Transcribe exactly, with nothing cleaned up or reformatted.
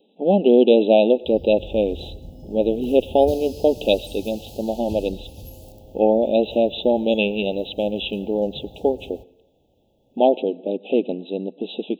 I wondered, as I looked at that face, whether he had fallen in protest against the Mohammedans, or, as have so many in the Spanish endurance of torture, martyred by pagans in the Pacific